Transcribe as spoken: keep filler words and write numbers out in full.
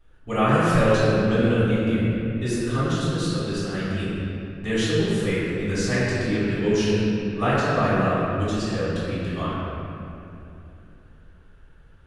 What I have felt in the women of India is the consciousness of this ideal, their simple faith in the sanctity of devotion, lighted by love, which is held to be divine.